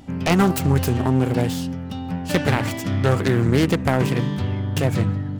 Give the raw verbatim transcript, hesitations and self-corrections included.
en ontmoeten onderweg. Gebracht door uw medepelgrim Kevin.